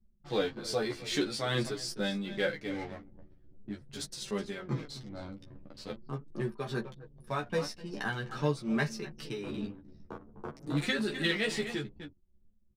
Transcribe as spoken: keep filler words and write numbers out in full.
play. It's like if you shoot the scientists, then you get a game over. You've just destroyed the evidence. No, that's it. Oh, you've got a fireplace key and a cosmetic key. You could, I guess you could